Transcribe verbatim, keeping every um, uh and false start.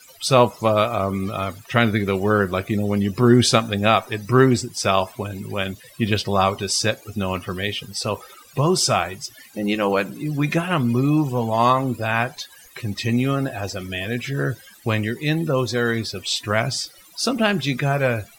self, uh, um, I'm trying to think of the word, like, you know, when you brew something up, it brews itself when, when you just allow it to sit with no information. So both sides. And you know what? We got to move along that continuum as a manager. When you're in those areas of stress, sometimes you got to